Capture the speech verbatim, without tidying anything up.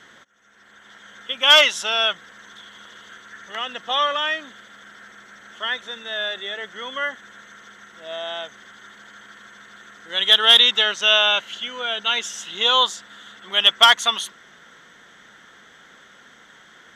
Okay guys, uh, we're on the power line. Frank's in the, the other groomer. Uh, we're gonna get ready. There's a few uh, nice hills. I'm gonna pack some